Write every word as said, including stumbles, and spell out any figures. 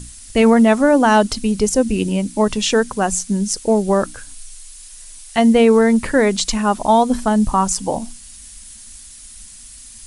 They were never allowed to be disobedient or to shirk lessons or work, and they were encouraged to have all the fun possible.